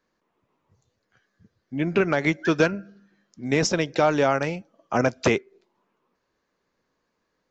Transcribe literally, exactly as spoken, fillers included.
நின்று நகைத்துதன் நேசனைக்காள் யானை அணத்தே.